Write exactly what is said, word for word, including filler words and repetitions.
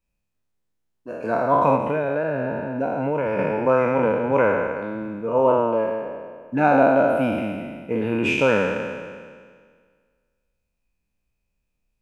لا رقم فعلا، لا مرعب والله، مرعب مرعب اللي هو ال... لا لا لا، في الهولشتاين.